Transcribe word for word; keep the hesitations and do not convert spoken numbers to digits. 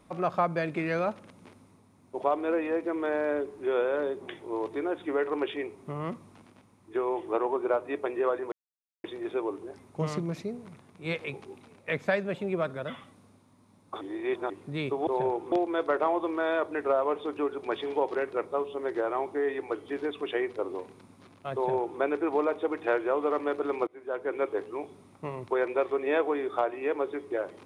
अपना ख्वाब बयान कीजिएगा। तो ख्वाब मेरा ये है कि मैं जो है होती है ना एक्सकेवेटर मशीन जो घरों को गिराती है, पंजे वाली मशीन जिसे बोलते हैं। कौन सी मशीन? ये एक्सरसाइज मशीन की बात कर रहा हूँ जी जी। तो वो, वो मैं बैठा हूँ तो मैं अपने ड्राइवर से जो, जो मशीन को ऑपरेट करता हूँ उससे मैं कह रहा हूँ कि ये मस्जिद है, इसको शहीद कर दो। अच्छा। तो मैंने फिर बोला अच्छा भी ठहर जाओ जरा, मैं पहले मस्जिद जाके अंदर देख लूँ, कोई अंदर तो नहीं है, कोई खाली है, मस्जिद क्या है।